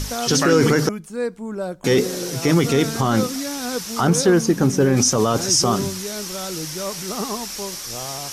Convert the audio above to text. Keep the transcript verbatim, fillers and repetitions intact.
Just really quick, Ga Game Week eight punt. I'm seriously considering Salah to Son.